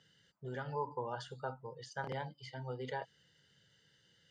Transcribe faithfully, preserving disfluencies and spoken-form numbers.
Durangoko azokako standean izango dira egunotan.